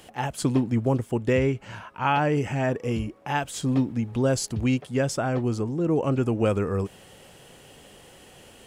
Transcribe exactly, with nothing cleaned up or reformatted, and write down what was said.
absolutely wonderful day. I had a absolutely blessed week. Yes, I was a little under the weather early.